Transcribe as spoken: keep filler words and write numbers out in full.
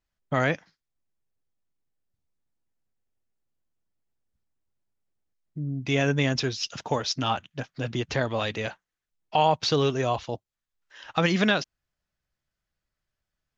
All right. The, the answer is, of course, not. That- That'd be a terrible idea. Absolutely awful. I mean, even as